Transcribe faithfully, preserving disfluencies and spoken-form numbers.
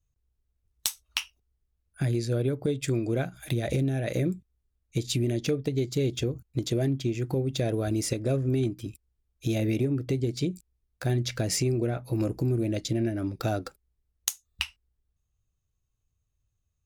Aheizooba ry'okwecungura rya N R M, ekibiina ky'obutegyeki ekyo nikiba nikiijuka obu kyarwaniise gavumenti eyabaire eri omu butegyeki kandi kikasingura omu rukumi rwenda kinaana na mukaaga.